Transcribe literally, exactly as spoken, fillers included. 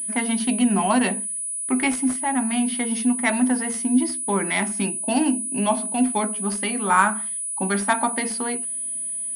que a gente ignora, porque, sinceramente, a gente não quer muitas vezes se indispor, né? Assim, com o nosso conforto de você ir lá, conversar com a pessoa